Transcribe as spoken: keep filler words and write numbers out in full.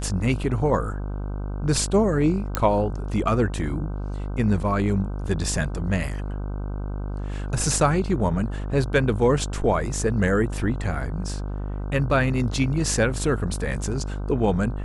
act naked horror. The story, called The Other Two, in the volume The Descent of Man. A society woman has been divorced twice and married three times, and by an ingenious set of circumstances, the woman